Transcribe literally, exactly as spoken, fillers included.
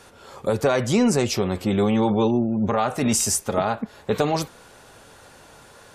Это один зайчонок или у него был брат или сестра? Это может...